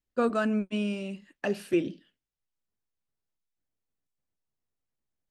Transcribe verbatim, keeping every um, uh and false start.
con mi alfil.